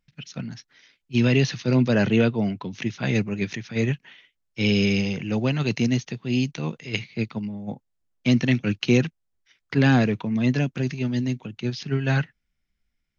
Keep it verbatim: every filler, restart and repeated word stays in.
personas. Y varios se fueron para arriba con, con Free Fire, porque Free Fire, eh, lo bueno que tiene este jueguito es que como entra en cualquier, claro, como entra prácticamente en cualquier celular,